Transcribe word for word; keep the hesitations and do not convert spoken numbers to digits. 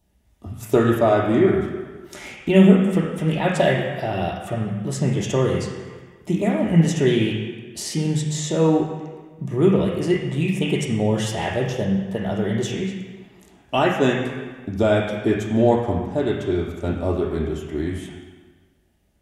thirty-five years. You know, from, from the outside, uh, from listening to your stories, the airline industry seems so brutal. Like, is it? Do you think it's more savage than, than other industries? I think that it's more competitive than other industries.